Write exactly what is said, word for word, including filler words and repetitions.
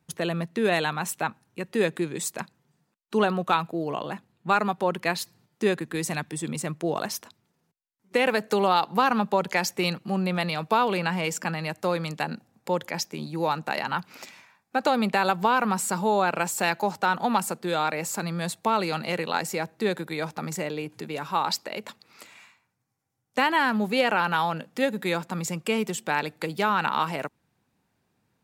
keskustelemme työelämästä ja työkyvystä. Tule mukaan kuulolle. Varma podcast työkykyisenä pysymisen puolesta. Tervetuloa Varma podcastiin. Mun nimeni on Pauliina Heiskanen ja toimin tämän podcastin juontajana. Mä toimin täällä Varmassa H R:ssä ja kohtaan omassa työarjessani myös paljon erilaisia työkykyjohtamiseen liittyviä haasteita. Tänään mun vieraana on työkykyjohtamisen kehityspäällikkö Jaana Aher.